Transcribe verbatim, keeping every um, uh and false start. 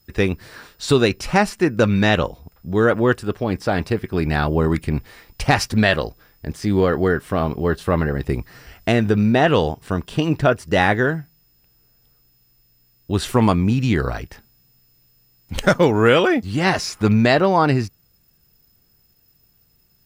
thing. So they tested the metal. We're we're to the point scientifically now where we can test metal and see where where it from where it's from and everything. And the metal from King Tut's dagger was from a meteorite. Oh, really? Yes, the metal on his